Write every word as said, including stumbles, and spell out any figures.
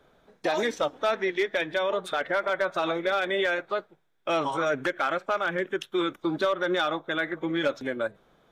त्यांनी सत्ता दिली, त्यांच्यावर काठ्या काठ्या चालवल्या आणि याचं जे कारस्थान आहे ते तुमच्यावर त्यांनी आरोप केला की तुम्ही रचलेला आहे.